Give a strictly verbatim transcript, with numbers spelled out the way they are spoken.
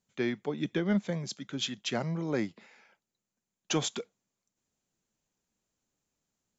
do, but you're doing things because you generally just